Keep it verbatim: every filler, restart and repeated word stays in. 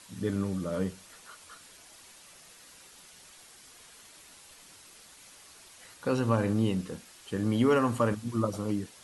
del nulla. Eh. Cosa fare? Niente. Cioè il migliore a non fare nulla sono io.